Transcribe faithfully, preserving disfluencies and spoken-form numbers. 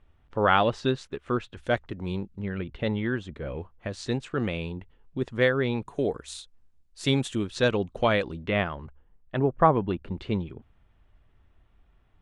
Paralysis that first affected me nearly ten years ago has since remained, with varying course, seems to have settled quietly down, and will probably continue.